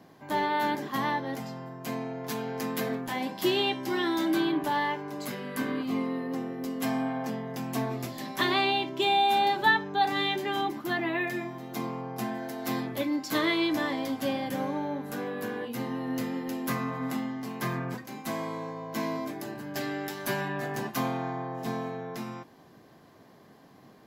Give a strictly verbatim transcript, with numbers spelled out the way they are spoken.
Bad habit, I keep running back to you. I'd give up, but I'm no quitter. In time I'll get over you.